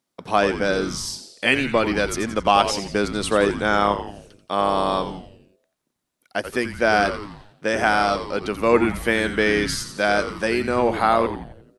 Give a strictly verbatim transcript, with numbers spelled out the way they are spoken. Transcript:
pipe as anybody that's in the boxing business right now. Um, I think that they have a devoted fan base that they know how